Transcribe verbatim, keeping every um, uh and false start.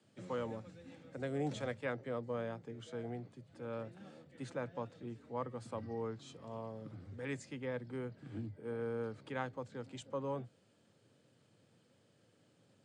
folyamat. Hát nekünk nincsenek ilyen pillanatban a játékosaink, mint itt uh, Tischler Patrik, Varga Szabolcs, a Belicki Gergő, uh, Király Patrik a kispadon.